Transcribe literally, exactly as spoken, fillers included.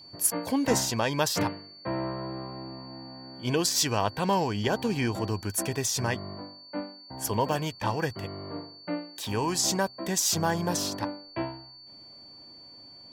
突っ込んでしまいました。イノシシは頭を嫌というほどぶつけてしまい、その場に倒れて気を失ってしまいました。